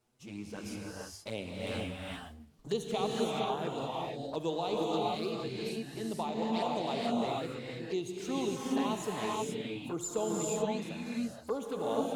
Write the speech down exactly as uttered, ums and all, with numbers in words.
Jesus. Amen. This chapter five of the life of David in the Bible and the life of David is truly fascinating for so many reasons. First of all,